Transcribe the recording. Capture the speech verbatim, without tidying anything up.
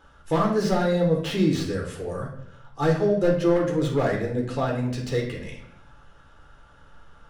Fond as I am of cheese, therefore, I hold that George was right in declining to take any.